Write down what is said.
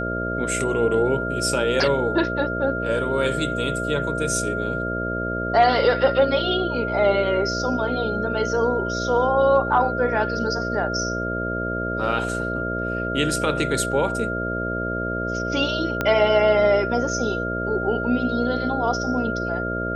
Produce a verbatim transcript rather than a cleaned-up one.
com chororô. Isso aí era o, era o evidente que ia acontecer, né? É, eu, eu, eu nem é, sou mãe ainda, mas eu sou a Uber já dos meus afilhados. Ah, e eles praticam esporte? Sim, é, mas assim, o, o, o menino ele não gosta muito, né?